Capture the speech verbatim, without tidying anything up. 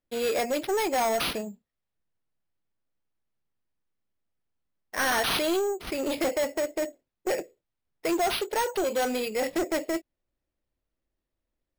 E é muito legal, assim. Ah, sim, sim. Tem gosto pra tudo, amiga.